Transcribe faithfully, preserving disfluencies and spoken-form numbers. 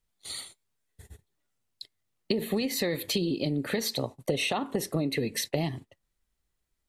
If we serve tea in crystal, the shop is going to expand.